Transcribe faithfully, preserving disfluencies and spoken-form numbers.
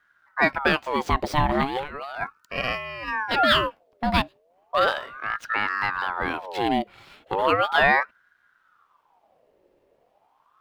Welcome back to this episode, honey. Hey, Bill. Okay. Hey, it's me, I'm the roof, Jimmy. You wanna run there?